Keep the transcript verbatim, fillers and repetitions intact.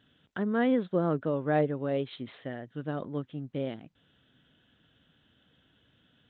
"I might as well go right away," she said, without looking back.